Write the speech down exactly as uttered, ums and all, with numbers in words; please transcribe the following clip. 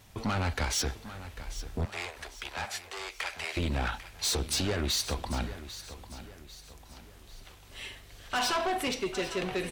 Stockman acasă, unde e întâmpinat de Caterina, soția lui Stockman. Așa pățește cel ce întârzie.